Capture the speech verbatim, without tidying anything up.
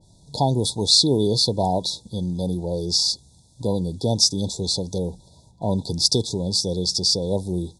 Congress were serious about, in many ways, going against the interests of their own constituents, that is to say, every